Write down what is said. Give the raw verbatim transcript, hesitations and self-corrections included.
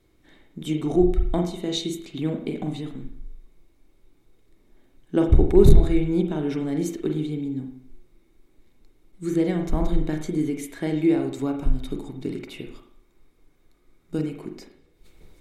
du groupe antifasciste Lyon et environ. Leurs propos sont réunis par le journaliste Olivier Minot. Vous allez entendre une partie des extraits lus à haute voix par notre groupe de lecture. Bonne écoute.